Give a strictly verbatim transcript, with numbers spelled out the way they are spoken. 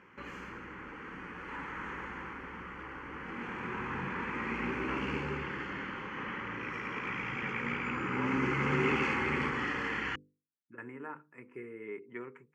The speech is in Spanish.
Daniela, eh, que yo creo que